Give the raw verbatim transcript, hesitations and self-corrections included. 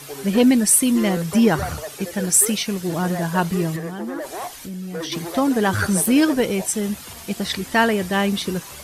והם מנסים להדיח את הנשיא של רואנדה, הביארימאנה, מהשלטון, ולהחזיר בעצם את השליטה לידיים של